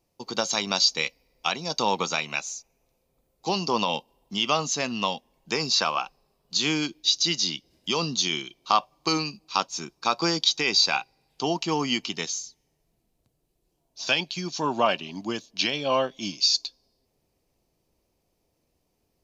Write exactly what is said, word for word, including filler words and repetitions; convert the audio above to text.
くださいましてありがとうございます。今度のにばん線の電車はじゅうしちじよんじゅうはっぷん発各駅停車東京行きです。Thank you for riding with ジェイアール East.